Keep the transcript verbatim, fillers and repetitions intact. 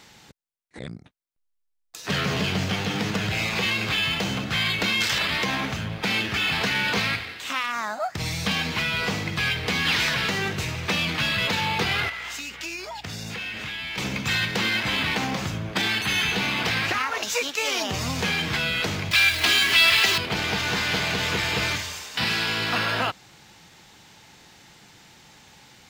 End. Cow. Chicken. Cow and chicken.